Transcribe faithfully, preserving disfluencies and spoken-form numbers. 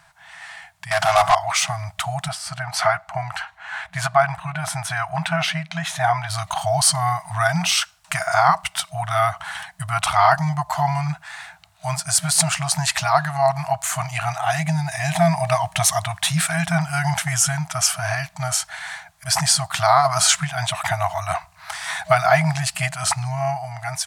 der dann aber auch schon tot ist zu dem Zeitpunkt. Diese beiden Brüder sind sehr unterschiedlich. Sie haben diese große Ranch geerbt oder übertragen bekommen. Uns ist bis zum Schluss nicht klar geworden, ob von ihren eigenen Eltern oder ob das Adoptiveltern irgendwie sind. Das Verhältnis ist nicht so klar, aber es spielt eigentlich auch keine Rolle. Weil eigentlich geht es nur um ganz